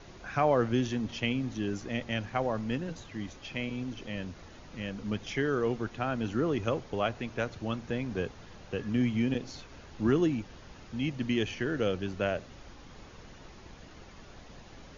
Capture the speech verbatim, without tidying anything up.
how our vision changes and, and how our ministries change and and mature over time is really helpful. I think that's one thing that that new units really need to be assured of, is that